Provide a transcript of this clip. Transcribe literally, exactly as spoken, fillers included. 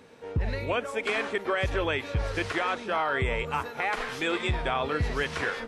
Once again, congratulations to Josh Aryeh, a half million dollars richer.